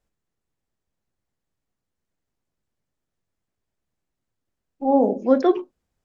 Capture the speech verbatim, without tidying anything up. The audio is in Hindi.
ओ, वो तो